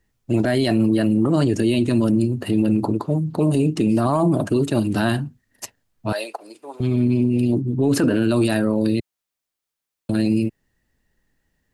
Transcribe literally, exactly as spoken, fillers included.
Người ta dành dành rất là nhiều thời gian cho mình thì mình cũng có cống hiến chừng đó mọi thứ cho người ta. Và em cũng ừm, muốn xác định lâu dài rồi.